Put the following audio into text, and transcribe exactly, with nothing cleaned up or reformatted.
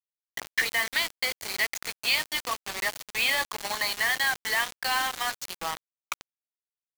Finalmente se irá extinguiendo y concluirá su vida como una enana blanca masiva.